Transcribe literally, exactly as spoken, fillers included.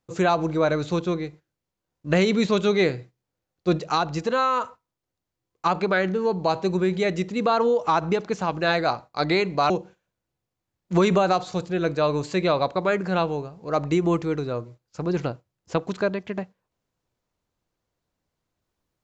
तो फिर आप उनके बारे में सोचोगे। नहीं भी सोचोगे तो आप जितना आपके माइंड में वो बातें घूमेंगी या जितनी बार वो आदमी आपके सामने आएगा अगेन बार वही बात आप सोचने लग जाओगे। उससे क्या होगा, आपका माइंड खराब होगा और आप डीमोटिवेट हो जाओगे। समझ ना, सब कुछ कनेक्टेड है।